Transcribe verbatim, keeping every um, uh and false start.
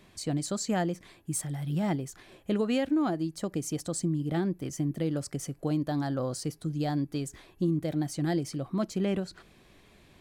sociales y salariales. El gobierno ha dicho que si estos inmigrantes, entre los que se cuentan a los estudiantes internacionales y los mochileros,